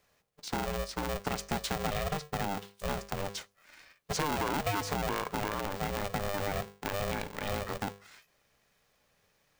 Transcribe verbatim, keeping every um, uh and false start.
su, su traspacho de palabras, pero me gusta mucho. Eso es la vida, eso es la